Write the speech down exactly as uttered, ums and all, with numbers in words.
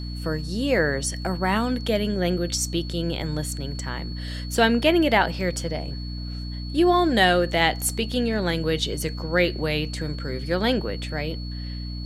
for years around getting language speaking and listening time, so I'm getting it out here today. You all know that speaking your language is a great way to improve your language, right?